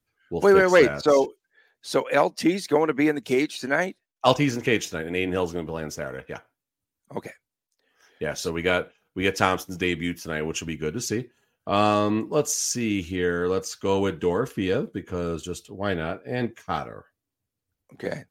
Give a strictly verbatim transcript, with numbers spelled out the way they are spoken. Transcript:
will wait, fix wait, wait. That. So, so L T's going to be in the cage tonight? L T's in the cage tonight, and Aiden Hill's going to be playing Saturday. Yeah. Okay. Yeah. So we got we get Thompson's debut tonight, which will be good to see. Um, let's see here. Let's go with Dorothea because just why not? And Cotter. Okay.